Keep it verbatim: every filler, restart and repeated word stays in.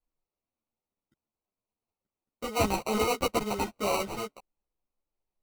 Bueno, una vez que terminaste eso,